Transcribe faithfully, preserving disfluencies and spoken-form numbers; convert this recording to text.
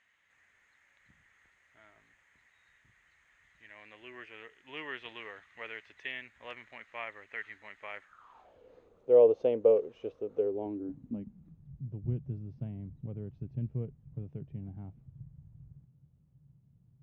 Um, you know, and the lures are lure is a lure, whether it's a ten, eleven point five, or a thirteen point five. They're all the same boat. It's just that they're longer. Like the width is the same, whether it's the ten foot or the thirteen and a half.